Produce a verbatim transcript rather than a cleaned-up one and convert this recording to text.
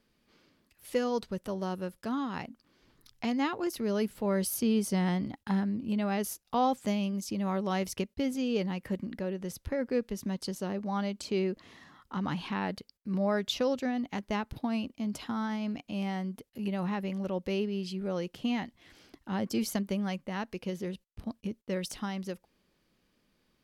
filled with the love of God. And that was really for a season. Um, you know, as all things, you know, our lives get busy, and I couldn't go to this prayer group as much as I wanted to. Um, I had more children at that point in time, and, you know, having little babies, you really can't uh, do something like that, because there's there's times of